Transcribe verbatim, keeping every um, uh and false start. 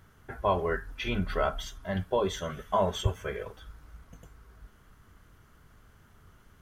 High-powered gin traps and poison also failed.